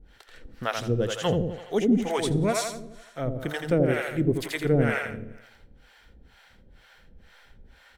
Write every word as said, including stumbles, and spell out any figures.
наша задача. Ну, очень просим вас в комментариях, либо в Телеграме,